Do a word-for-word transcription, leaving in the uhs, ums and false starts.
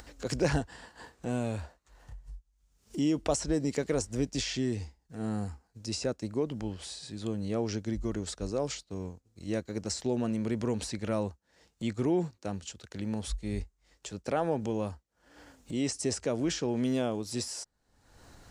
когда... Э, и последний как раз две тысячи десятый год был в сезоне, я уже Григорию сказал, что я когда сломанным ребром сыграл игру, там что-то Климовский, что-то травма была, и из ЦСКА вышел, у меня вот здесь